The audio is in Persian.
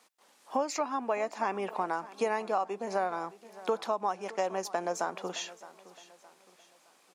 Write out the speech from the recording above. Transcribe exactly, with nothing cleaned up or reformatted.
حوض رو هم باید تعمیر کنم. یه رنگ آبی بزنم. دو تا ماهی قرمز بندازم توش.